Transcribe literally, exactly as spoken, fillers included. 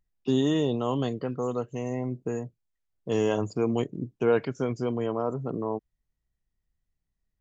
Sí, no, me ha encantado la gente. Eh, han sido muy, de verdad que se han sido muy amables. No